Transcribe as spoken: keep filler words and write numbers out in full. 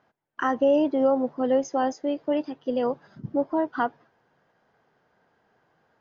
আগেয়ে দুয়ো মুখলৈ চোৱা-চুই কৰি থাকিলেও মুখৰ ভাব